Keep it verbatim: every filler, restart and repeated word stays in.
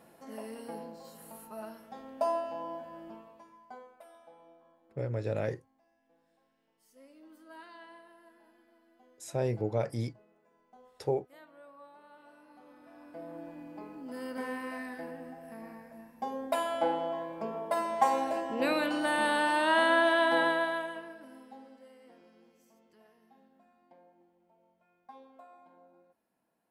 ポエムじゃない。最後がいと。